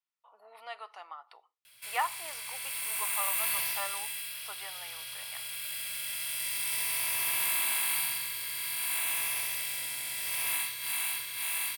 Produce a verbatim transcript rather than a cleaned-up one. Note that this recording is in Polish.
głównego tematu. Jak nie zgubić długofalowego celu w codziennej rutynie?